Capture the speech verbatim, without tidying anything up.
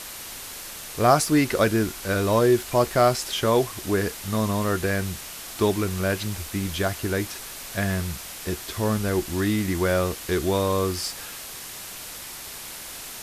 Last week I did a live podcast show with none other than Dublin legend The Ejaculate, and it turned out really well. It was